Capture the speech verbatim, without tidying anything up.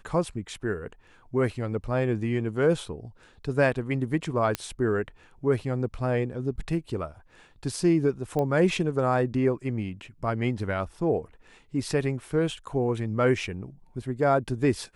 cosmic spirit working on the plane of the universal to that of individualized spirit working on the plane of the particular, to see that the formation of an ideal image by means of our thought is setting first cause in motion with regard to this